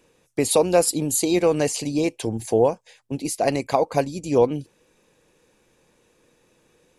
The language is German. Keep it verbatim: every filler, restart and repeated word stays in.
besonders im Seroneslietum vor und ist eine Caucalidion